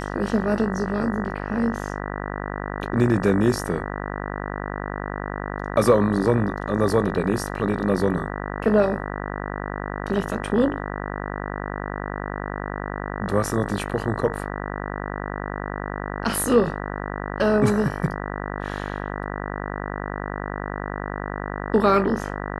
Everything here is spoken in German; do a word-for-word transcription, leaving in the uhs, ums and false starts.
Welcher war denn so wahnsinnig heiß? Nee, nee, der nächste. Also am Sonnen, an der Sonne, der nächste Planet an der Sonne. Genau. Vielleicht Saturn? Du hast ja noch den Spruch im Kopf. Ach so. Ähm. Uranus.